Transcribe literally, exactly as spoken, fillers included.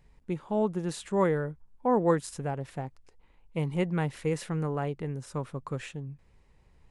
"Behold the destroyer," or words to that effect, and hid my face from the light in the sofa cushion.